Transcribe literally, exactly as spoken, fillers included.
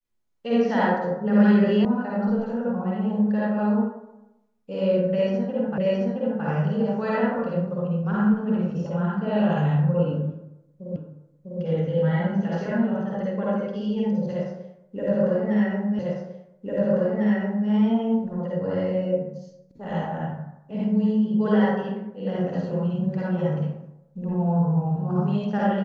Exacto, la mayoría acá nosotros los jóvenes en Cartago, eh, empresas que los pagan desde afuera porque, porque más nos beneficia más que ganar en Bolívar, porque el tema de la inflación es bastante fuerte aquí, entonces lo que puedes ganar en un mes, lo que puedes ganar en un mes no te puedes, o sea, es muy volátil, la inflación es muy cambiante, no, no, no es muy estable